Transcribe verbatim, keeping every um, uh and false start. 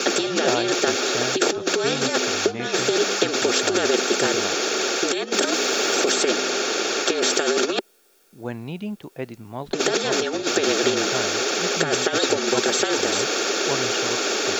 Atienda abierta y junto a ella un ángel en postura vertical. Dentro, José, que está durmiendo. When needing to edit multiple Talla de un peregrino, calzado con botas altas.